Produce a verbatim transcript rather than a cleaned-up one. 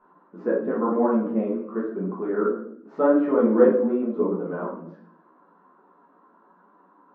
The September morning came, crisp and clear, the sun showing red gleams over the mountains.